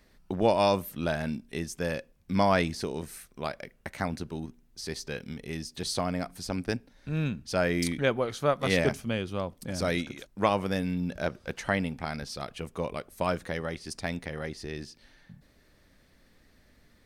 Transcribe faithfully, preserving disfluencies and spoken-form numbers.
what I've learned is that my sort of like accountable system is just signing up for something. Mm. So yeah, it works. For that. That's yeah. good for me as well. Yeah, so rather than a, a training plan as such, I've got like five K races, ten K races.